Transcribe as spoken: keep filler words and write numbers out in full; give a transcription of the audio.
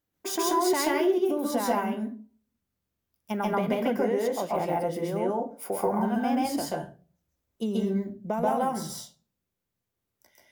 persoon zijn die ik wil zijn. En dan, en dan ben ik er dus, als jij dat dus wil, voor andere mensen. In balans.